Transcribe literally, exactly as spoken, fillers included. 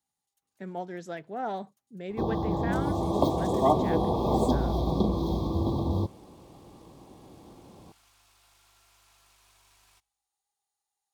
And Mulder's like, well, maybe what they found wasn't a Japanese sub.